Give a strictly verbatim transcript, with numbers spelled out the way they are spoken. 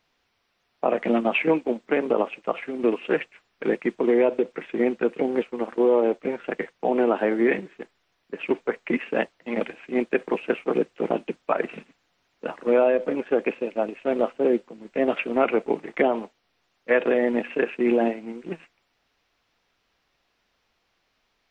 Para que la nación comprenda la situación de los hechos, el equipo legal del presidente Trump hizo una rueda de prensa que expone las evidencias de sus pesquisas en el reciente proceso electoral del país. La rueda de prensa que se realizó en la sede del Comité Nacional Republicano, R N C, sigla en inglés,